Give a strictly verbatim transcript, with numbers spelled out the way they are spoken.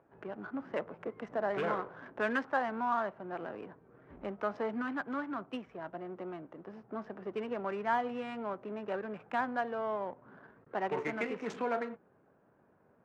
piernas, no sé, pues que, que estará de claro. moda, pero no está de moda defender la vida. Entonces no es no es noticia aparentemente. Entonces no sé, pues se tiene que morir alguien o tiene que haber un escándalo para que sea noticia. Porque cree que solamente